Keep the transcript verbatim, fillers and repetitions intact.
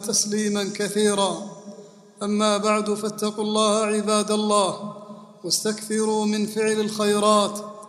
تسليما كثيرا. أما بعد، فاتقوا الله عباد الله، واستكثروا من فعل الخيرات